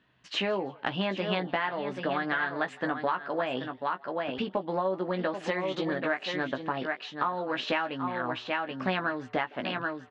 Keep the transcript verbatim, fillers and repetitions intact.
It's true. A hand-to-hand battle was going on less than a block away. The people below the window surged in the direction of the fight. All were shouting now. Clamor was deafening.